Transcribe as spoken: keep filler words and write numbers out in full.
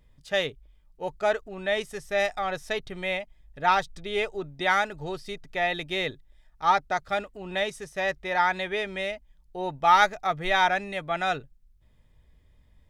छै, ओकर उन्नैस सए अड़सठिमे राष्ट्रीय उद्यान घोषित कयल गेल आ तखन उन्नैस सए तेरानबेमे ओ बाघ अभयारण्य बनल।